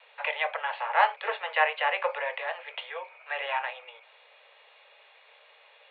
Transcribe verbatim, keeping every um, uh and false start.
Akhirnya penasaran, terus mencari-cari keberadaan video Mariana ini.